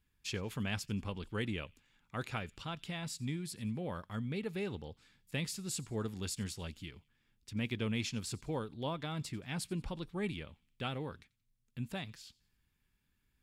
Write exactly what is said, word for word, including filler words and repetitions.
show from Aspen Public Radio. Archive podcasts, news, and more are made available thanks to the support of listeners like you. To make a donation of support, log on to aspen public radio dot org. And thanks.